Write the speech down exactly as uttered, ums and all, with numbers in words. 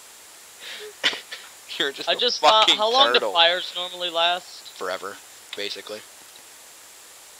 You're just I a just fucking found, how long turtle. do fires normally last? Forever, basically.